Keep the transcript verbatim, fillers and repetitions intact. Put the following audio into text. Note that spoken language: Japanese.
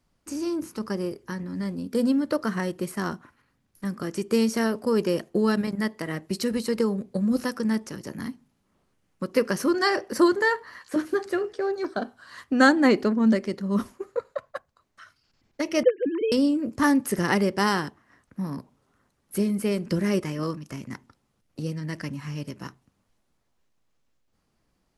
ジーンズとかで、あの何、デニムとか履いてさ、なんか自転車漕いで大雨になったらびちょびちょでお重たくなっちゃうじゃない。もうっていうか、そんな、そんな、そんな状況にはなんないと思うんだけど。だけど、レインパンツがあれば、もう全然ドライだよ、みたいな。家の中に入れば。